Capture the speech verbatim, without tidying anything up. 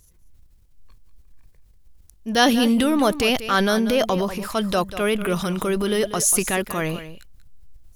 The হিন্দুৰ মতে, আনন্দে অৱশেষত ডক্টৰেট গ্ৰহণ কৰিবলৈ অস্বীকাৰ কৰে।